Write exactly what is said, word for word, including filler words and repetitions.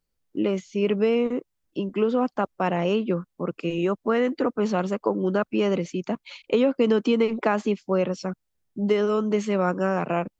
les sirve incluso hasta para ellos, porque ellos pueden tropezarse con una piedrecita, ellos que no tienen casi fuerza, ¿de dónde se van a agarrar?